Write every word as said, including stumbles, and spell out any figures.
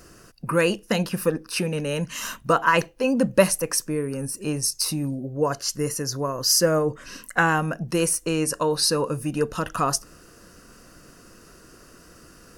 Great. Thank you for tuning in. But I think the best experience is to watch this as well. So um, this is also a video podcast.